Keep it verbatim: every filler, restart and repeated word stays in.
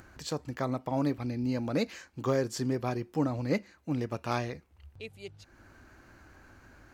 प्रतिशत निकाल्न पाउने भन्ने नियम भने गैर जिम्मेवारीपूर्ण हुने उनले बताए।